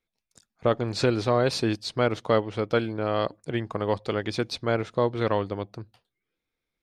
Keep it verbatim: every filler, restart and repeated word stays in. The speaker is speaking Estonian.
Ragn-Sells A S esitas määruskaebuse Tallinna ringkonnakohtule, kes jättis määruskaebuse rahuldamata.